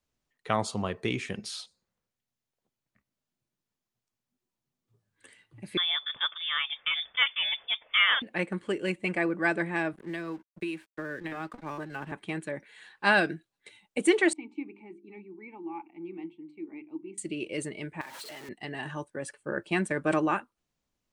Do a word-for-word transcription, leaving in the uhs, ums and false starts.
Counsel my patience. I feel I completely think I would rather have no beef or no alcohol than not have cancer. Um, it's interesting too, because, you know, you read a lot, and you mentioned too, right? Obesity is an impact and, and a health risk for cancer, but a lot